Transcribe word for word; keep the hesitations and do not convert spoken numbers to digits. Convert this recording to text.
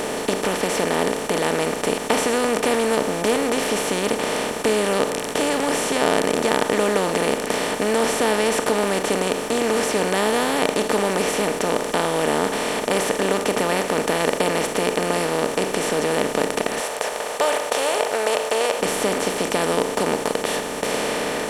y profesional de la mente. Ha sido un camino bien difícil, pero qué emoción, ya lo logré. No sabes cómo me tiene ilusionada y cómo me siento ahora. Es lo que te voy a contar en este nuevo episodio del podcast. ¿Por qué me he certificado como coach?